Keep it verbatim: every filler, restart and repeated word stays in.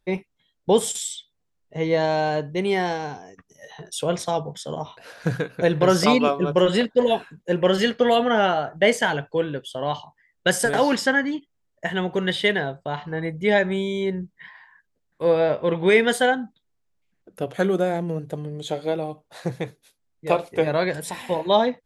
ايه. بص، هي الدنيا سؤال صعب بصراحة. صعب البرازيل عامة. البرازيل طول عم- البرازيل طول عمرها دايسة على الكل بصراحة. بس أول ماشي. سنة دي احنا ما كناش هنا، فاحنا نديها مين؟ أو- أورجواي مثلا. طب حلو ده يا عم، وانت م- مشغل اهو. يا تعرف يا ت- راجل صح والله.